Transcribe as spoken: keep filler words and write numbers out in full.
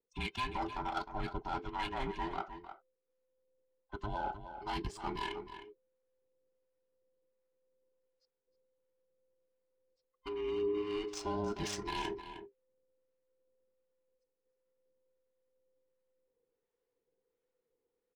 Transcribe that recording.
経験があったらこういうことはできないみたいなことないですかね。うーん、そうですね。